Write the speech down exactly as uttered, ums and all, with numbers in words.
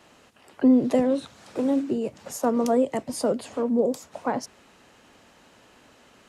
And there's gonna be some of the episodes for Wolf Quest.